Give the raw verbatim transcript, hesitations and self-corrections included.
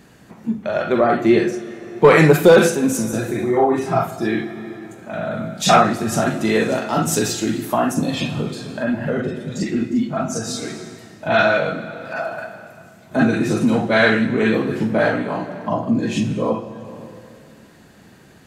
uh, the right ideas. But in the first instance, I think we always have to um, challenge this idea that ancestry defines nationhood and heritage, particularly deep ancestry, uh, uh, and that this has no bearing, really, or little bearing on, on nationhood or